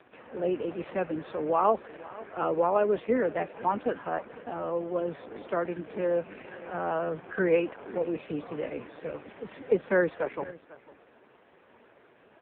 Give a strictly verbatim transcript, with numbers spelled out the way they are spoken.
late eighty-seven. So while uh, while I was here, that Quonset hut uh, was starting to uh, create what we see today. So it's, it's very special.